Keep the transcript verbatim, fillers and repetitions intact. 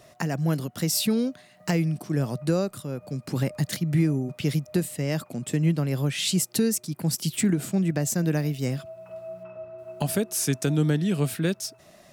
À la moindre pression, a une couleur d'ocre qu'on pourrait attribuer aux pyrites de fer contenues dans les roches schisteuses qui constituent le fond du bassin de la rivière. En fait, cette anomalie reflète